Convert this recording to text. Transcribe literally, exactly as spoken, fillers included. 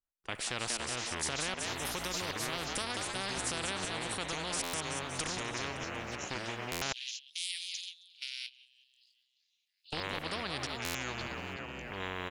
Так, ще раз скажу. Царевна Навуходоносор. Так, так, царевна Навуходоносор другий. Побудовані